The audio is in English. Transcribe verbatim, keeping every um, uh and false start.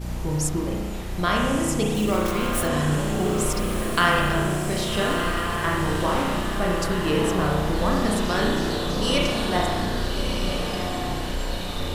homeschooling. My name is Nikki Rodriguez and I'm your host. I am a Christian, I'm a wife, twenty-two years married to one husband, eight less